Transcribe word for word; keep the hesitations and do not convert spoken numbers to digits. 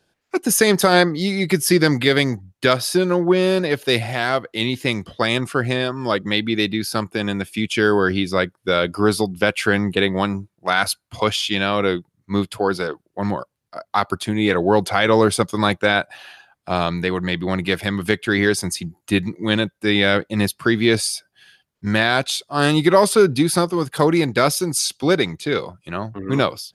At the same time, you, you could see them giving Dustin a win if they have anything planned for him. Like maybe they do something in the future where he's like the grizzled veteran getting one last push, you know, to move towards a one more opportunity at a world title or something like that. Um, they would maybe want to give him a victory here since he didn't win at the uh, in his previous match. And you could also do something with Cody and Dustin splitting too. You know, mm-hmm. Who knows?